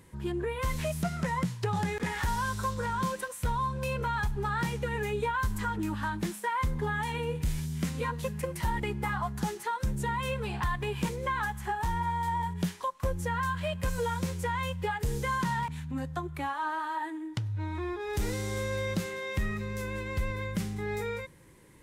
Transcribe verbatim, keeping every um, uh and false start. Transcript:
เพียงเรียนให้สำเร็จโดยเรือของเราทั้งสองมีมากมายด้วยระยะทางอยู่ห่างกันแสนไกลยามคิดถึงเธอได้แต่อดทนทำใจไม่อาจได้เห็นหน้าเธอก็พูดจาให้กำลังใจกันได้เมื่อต้องการ